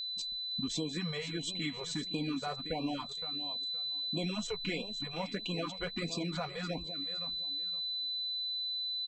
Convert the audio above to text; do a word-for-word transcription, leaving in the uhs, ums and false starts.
dos seus e-mails que vocês têm mandado para nós. Demonstra o quê? Demonstra que nós pertencemos à mesma,